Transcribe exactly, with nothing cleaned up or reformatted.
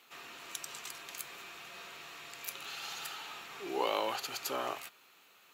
Wow, esto está